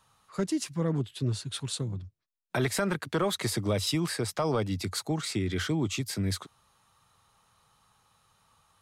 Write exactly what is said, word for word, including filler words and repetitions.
Хотите поработать у нас экскурсоводом? Александр Копировский согласился, стал водить экскурсии и решил учиться на экскурсии.